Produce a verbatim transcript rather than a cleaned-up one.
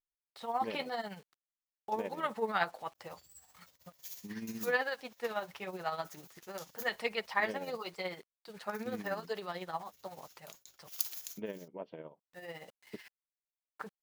네네. 정확히는 얼굴을 네네. 보면 알 것 같아요. 음. 브래드 피트만 기억이 나 가지고 지금. 근데 되게 네네. 잘생기고 이제 좀 젊은 음. 배우들이 많이 나왔던 것 같아요. 그쵸? 네 맞아요. 네. 그